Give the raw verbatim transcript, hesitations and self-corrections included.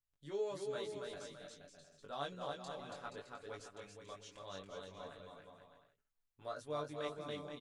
Yours may be pleasant, but I'm not in the habit of wasting much time over mine. Might as well be making me